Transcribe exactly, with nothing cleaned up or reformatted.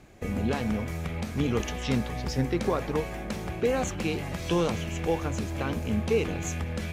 En el año mil ochocientos sesenta y cuatro, verás que todas sus hojas están enteras